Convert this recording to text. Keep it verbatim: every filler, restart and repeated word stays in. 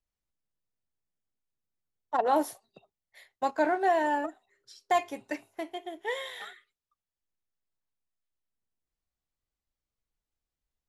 خلاص. مكرونة اشتكت.